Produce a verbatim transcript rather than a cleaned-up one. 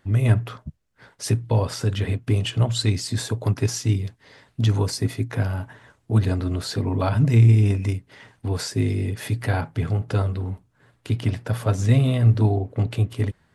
momento, você possa, de repente, não sei se isso acontecia, de você ficar olhando no celular dele, você ficar perguntando o que que ele está fazendo, com quem que ele